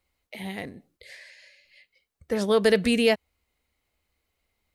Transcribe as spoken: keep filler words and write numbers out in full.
and there's a little bit of B D S